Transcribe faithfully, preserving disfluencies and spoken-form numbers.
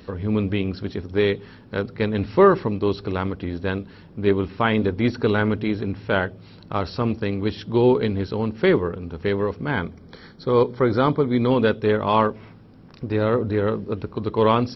or human beings, which if they uh, can infer from those calamities, then they will find that these calamities in fact are something which go in his own favor, in the favor of man. So for example, we know that there are, there are, there are the, the Quran